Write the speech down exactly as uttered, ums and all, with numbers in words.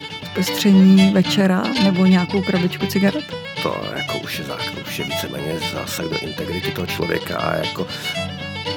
pestření večera nebo nějakou krabičku cigaret? To jako už je, už je víceméně zásah do integrity toho člověka a jako